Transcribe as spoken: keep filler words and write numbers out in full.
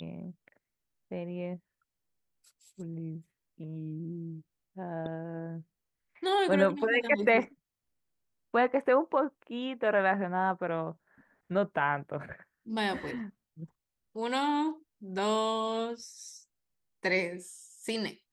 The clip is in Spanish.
Bien. Series, publicidad. No, yo creo Bueno, que no puede está que tan difícil. esté, puede que esté un poquito relacionada, pero no tanto. Vaya pues. Uno, dos, tres. Cine.